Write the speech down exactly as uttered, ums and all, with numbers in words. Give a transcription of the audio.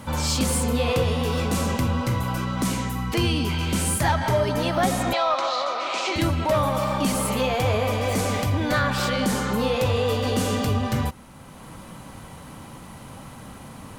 честней. Ты с собой не возьмешь любовь и свет наших дней.